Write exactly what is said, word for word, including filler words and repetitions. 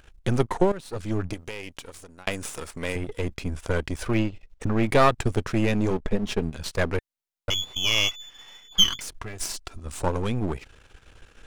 In the course of your debate of the ninth of May eighteen thirty-three, in regard to the triennial pension established, you expressed the following wish.